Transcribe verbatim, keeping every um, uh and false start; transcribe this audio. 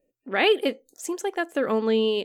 Right? It seems like that's their only